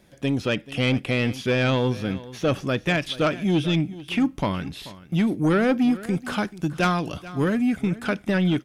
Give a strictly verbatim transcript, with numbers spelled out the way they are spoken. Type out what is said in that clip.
things like can-can sales and stuff like that, start using coupons. You wherever you can cut the dollar, wherever you can cut down your